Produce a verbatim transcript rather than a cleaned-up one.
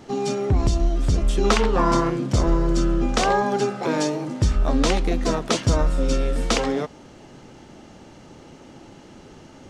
For too long, don't go to bed. I'll make a cup of coffee for you.